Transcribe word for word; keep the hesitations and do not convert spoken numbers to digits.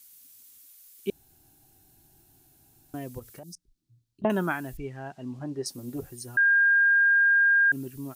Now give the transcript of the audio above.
بودكاست كان معنا فيها المهندس ممدوح الزهراء، المجموعة